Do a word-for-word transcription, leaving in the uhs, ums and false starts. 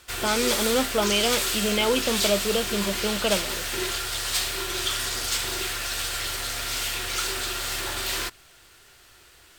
tant en una flamera i doneu-hi temperatura fins a fer un caramel.